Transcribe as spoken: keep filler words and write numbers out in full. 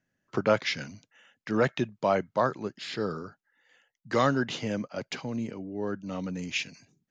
production, directed by Bartlett Sher, garnered him a Tony Award nomination.